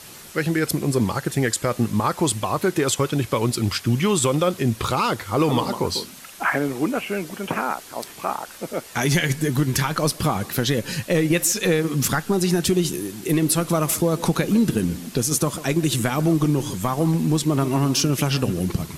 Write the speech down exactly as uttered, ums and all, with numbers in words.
Sprechen wir jetzt mit unserem Marketing-Experten Markus Bartelt. Der ist heute nicht bei uns im Studio, sondern in Prag. Hallo, Hallo Markus. Markus. Einen wunderschönen guten Tag aus Prag. Ah, ja, guten Tag aus Prag, verstehe. Äh, jetzt äh, fragt man sich natürlich, in dem Zeug war doch vorher Kokain drin. Das ist doch eigentlich Werbung genug. Warum muss man dann auch noch eine schöne Flasche drumherum packen?